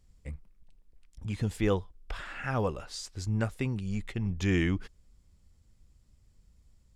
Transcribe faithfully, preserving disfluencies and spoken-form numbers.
You can feel powerless. There's nothing you can do.